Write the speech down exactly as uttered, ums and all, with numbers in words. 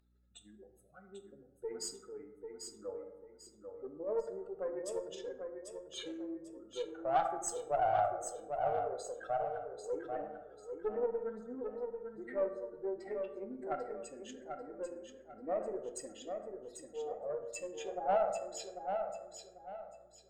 Do you avoid you basically basically basically the more people pay attention to the prophets of elements of the more they're going to do it because they'll take any kind of attention, negative attention, negative attention, or attention out, attention out, attention out.